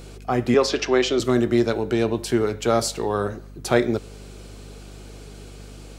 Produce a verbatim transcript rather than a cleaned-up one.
ideal situation is going to be that we'll be able to adjust or tighten the